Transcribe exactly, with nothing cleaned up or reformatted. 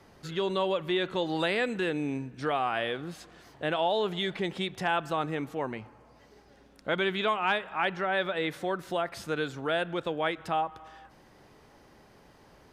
You'll know what vehicle Landon drives, and all of you can keep tabs on him for me. All right, but if you don't, I, I drive a Ford Flex that is red with a white top.